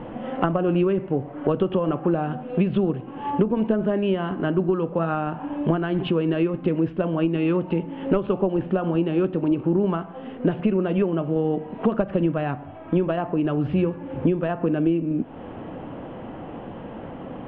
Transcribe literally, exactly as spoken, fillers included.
ambalo liwepo, watoto wanakula vizuri. Ndugu Mtanzania na ndugu kwa mwananchi wa aina yote, Muislamu wa aina yote na usiokuwa Muislamu wa aina yote mwenye huruma, nafikiri unajua unavyokuwa katika nyumba yako. Nyumba yako ina uzio, nyumba yako ina